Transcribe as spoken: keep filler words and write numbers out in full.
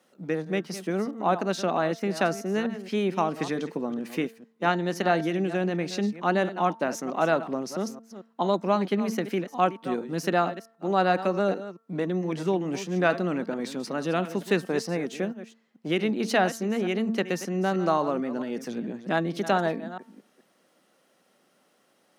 belirtmek istiyorum. Arkadaşlar ayetin içerisinde fi harfi cerri kullanılıyor. Fi. Yani mesela yerin üzerine demek için alel art dersiniz. Alel kullanırsınız. Ama Kur'an-ı Kerim ise fil art diyor. Mesela bununla alakalı benim mucize olduğunu düşündüğüm bir ayetten örnek vermek istiyorum sana. Celal Fussilet suresine geçiyor. Yerin içerisinde yerin tepesinden dağlar meydana getiriliyor. Yani iki tane